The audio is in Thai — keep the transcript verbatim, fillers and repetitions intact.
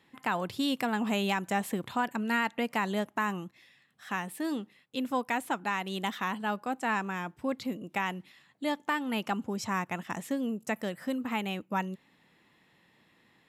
เก่าที่กำลังพยายามจะสืบทอดอำนาจด้วยการเลือกตั้งค่ะซึ่งอินโฟกัสสัปดาห์นี้นะคะเราก็จะมาพูดถึงการเลือกตั้งในกัมพูชากันค่ะซึ่งจะเกิดขึ้นภายในวัน